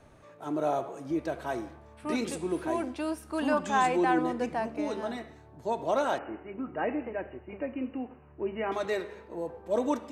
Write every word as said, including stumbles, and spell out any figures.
আমরা ইয়েটা খাই, ড্রিঙ্কস গুলো খাই, ফ্রুট জুস গুলো খাই, তার মধ্যে থাকে মানে ভরা আছে, এগুলো ডায়বেটিক আছে। সেটা কিন্তু ওই যে আমাদের পরবর্তী